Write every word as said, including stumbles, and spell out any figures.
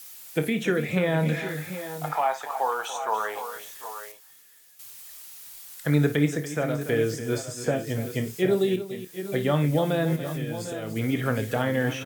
The feature at hand, a classic horror story. I mean, the basic setup is this is set in, in Italy. A young woman is, uh, we meet her in a diner.